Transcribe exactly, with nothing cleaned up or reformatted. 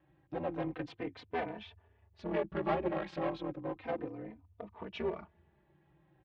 None of them could speak Spanish, so we had provided ourselves with a vocabulary of Quechua.